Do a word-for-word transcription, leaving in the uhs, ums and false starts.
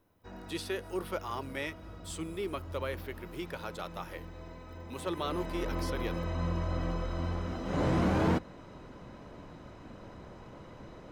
جسے عرف عام میں سنی مکتبہ فکر بھی کہا جاتا ہے۔ مسلمانوں کی اکثریت